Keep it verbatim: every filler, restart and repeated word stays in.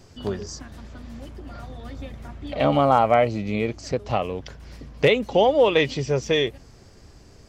coisas. Tá passando muito mal hoje, ele tá pior. É uma lavagem de dinheiro que você tá louca. Tem como, Letícia, você